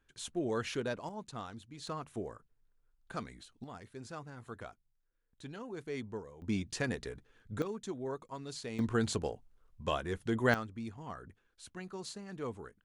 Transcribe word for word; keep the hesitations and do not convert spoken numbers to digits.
Spoor should at all times be sought for. Cummings, Life in South Africa. To know if a burrow be tenanted, go to work on the same principle. But if the ground be hard, sprinkle sand over it.